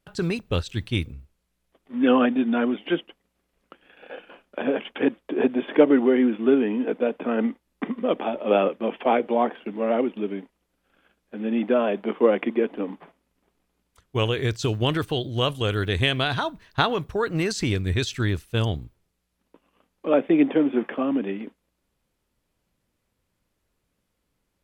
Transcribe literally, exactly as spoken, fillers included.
to meet Buster Keaton? No, I didn't. I was just I had, had discovered where he was living at that time, about, about about five blocks from where I was living, and then he died before I could get to him. Well, it's a wonderful love letter to him. How how important is he in the history of film? Well, I think in terms of comedy,